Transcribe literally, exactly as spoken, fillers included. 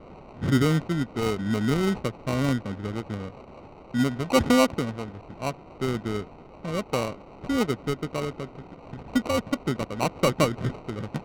自然すぎて、まあ、料理しか使わない感じが出て、まあ、僕は小学生の頃ですあって、で、まあ、やっぱ、プロで連れてかれた時、引き返さってる方があったりしたりして、